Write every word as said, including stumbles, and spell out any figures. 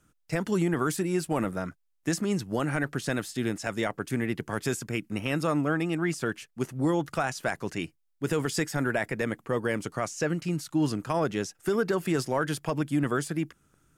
Temple University is one of them. This means one hundred percent of students have the opportunity to participate in hands-on learning and research with world-class faculty. With over six hundred academic programs across seventeen schools and colleges, Philadelphia's largest public university